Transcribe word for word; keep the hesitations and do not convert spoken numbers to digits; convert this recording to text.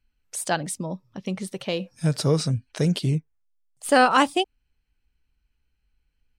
starting small, I think, is the key. That's awesome. Thank you. So I think